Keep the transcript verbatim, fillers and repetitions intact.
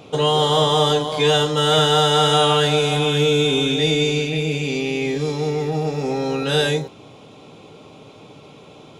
كما عليون